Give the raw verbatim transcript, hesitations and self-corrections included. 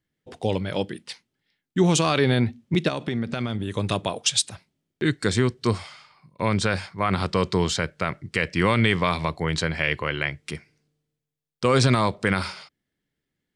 kolme opit. Juho Saarinen, mitä opimme tämän viikon tapauksesta? Ykkösjuttu on se vanha totuus, että ketju on niin vahva kuin sen heikoin lenkki. Toisena oppina